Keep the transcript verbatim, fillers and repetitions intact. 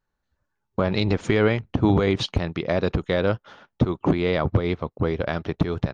When interfering, two waves can be added together to create a wave of greater amplitude than